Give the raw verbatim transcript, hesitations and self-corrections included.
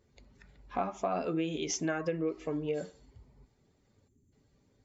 How far away is Nathan Road from here?